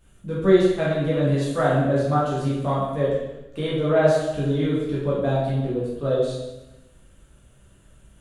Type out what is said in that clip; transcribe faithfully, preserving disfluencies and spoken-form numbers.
The priest, having given his friend as much as he thought fit, gave the rest to the youth to put back into its place.